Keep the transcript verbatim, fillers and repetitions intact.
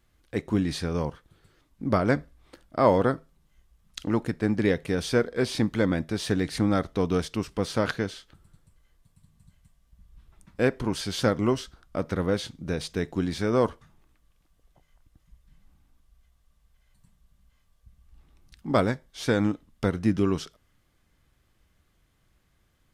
equalizador. Vale, ahora lo que tendría que hacer es simplemente seleccionar todos estos pasajes y procesarlos a través de este ecualizador. Vale, se han perdido los